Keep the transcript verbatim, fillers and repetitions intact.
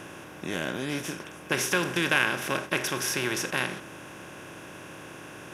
Yeah, they need to. They still do that for Xbox Series X.